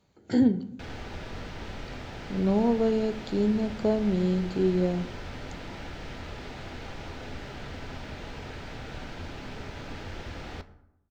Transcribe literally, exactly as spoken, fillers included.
новая кинокомедия